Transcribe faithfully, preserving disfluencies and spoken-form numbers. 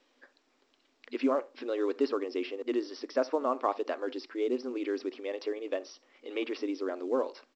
If you aren't familiar with this organization, it is a successful nonprofit that merges creatives and leaders with humanitarian events in major cities around the world.